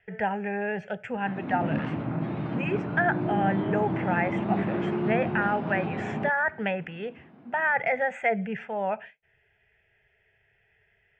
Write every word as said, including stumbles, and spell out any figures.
dollars or two hundred dollars. These are all low-priced offers. They are where you start maybe, but as I said before,